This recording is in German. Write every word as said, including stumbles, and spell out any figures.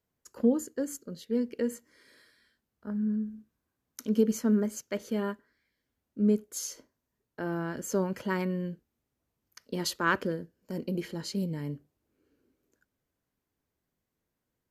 groß ist und schwierig ist, ähm, gebe ich so einen Messbecher mit äh, so einen kleinen ja, Spatel dann in die Flasche hinein.